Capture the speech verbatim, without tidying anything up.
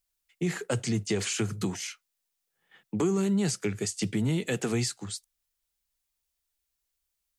их отлетевших душ. Было несколько степеней этого искусства.